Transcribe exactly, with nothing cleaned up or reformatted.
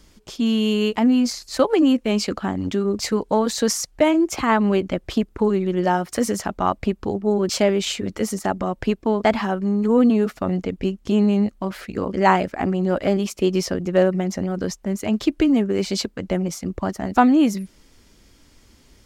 key. I mean, so many things you can do to also spend time with the people you love. This is about people who will cherish you. This is about people that have known you from the beginning of your life. I mean, your early stages of development and all those things. And keeping a relationship with them is important. Family is